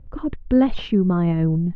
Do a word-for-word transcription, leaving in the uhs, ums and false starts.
God bless you, my own.